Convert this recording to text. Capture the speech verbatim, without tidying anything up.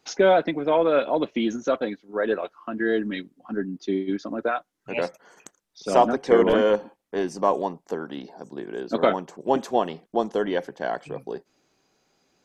I think with all the all the fees and stuff, I think it's right at like one hundred, maybe one hundred two, something like that. Okay. So South Dakota is about one thirty, I believe it is. Okay. Or one twenty, one thirty after tax, roughly.